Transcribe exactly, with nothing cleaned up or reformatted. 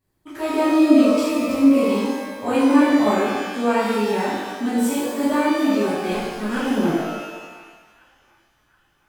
अल कायदानि नैथि बिथोनगिरि Ayman al जवाहिरीआ मोनसे गोदान भिडिअ' टेप हगारदोंमोन।